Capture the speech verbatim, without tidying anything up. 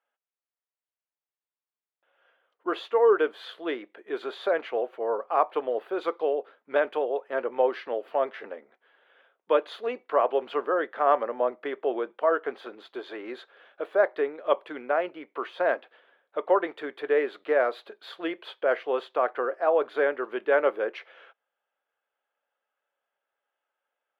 Restorative sleep is essential for optimal physical, mental, and emotional functioning. But sleep problems are very common among people with Parkinson's disease, affecting up to ninety percent. According to today's guest, sleep specialist Doctor Alexander Videnovich,